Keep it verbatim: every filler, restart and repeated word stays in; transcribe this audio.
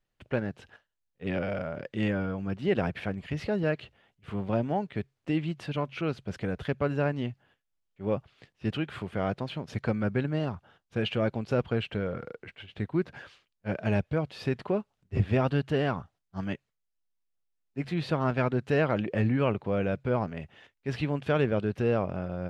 toute planète. Et, euh, et euh, on m'a dit, elle aurait pu faire une crise cardiaque. Il faut vraiment que tu évites ce genre de choses parce qu'elle a très peur des araignées. Tu vois, c'est des trucs, il faut faire attention. C'est comme ma belle-mère. Ça, je te raconte ça après, je te, je te- je t'écoute. Euh, elle a peur, tu sais de quoi? Des vers de terre. Non, mais dès que tu lui sors un ver de terre, elle, elle hurle, quoi. Elle a peur. Mais qu'est-ce qu'ils vont te faire, les vers de terre? Euh,